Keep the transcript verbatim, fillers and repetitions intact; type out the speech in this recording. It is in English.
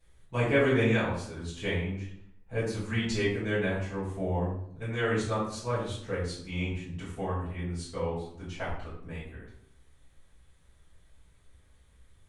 Like everything else that has changed, heads have retaken their natural form, and there is not the slightest trace of the ancient deformity in the skulls of the chaplet makers.